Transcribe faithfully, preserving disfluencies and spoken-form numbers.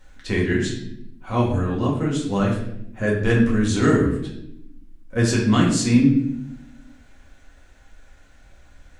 spectators how her lover's life had been preserved. As it might seem,